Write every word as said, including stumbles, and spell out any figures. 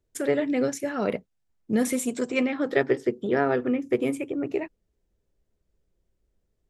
sobre los negocios ahora. No sé si tú tienes otra perspectiva o alguna experiencia que me quieras.